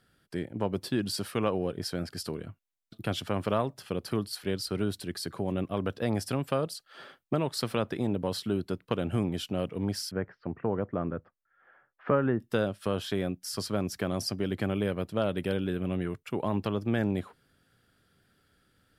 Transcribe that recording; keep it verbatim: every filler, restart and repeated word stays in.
Det var betydelsefulla år i svensk historia. Kanske framförallt för att Hultsfreds- och rusdrycksikonen Albert Engström föds, men också för att det innebar slutet på den hungersnöd och missväxt som plågat landet. För lite, för sent, så svenskarna som ville kunna leva ett värdigare liv än de gjort, och antalet människor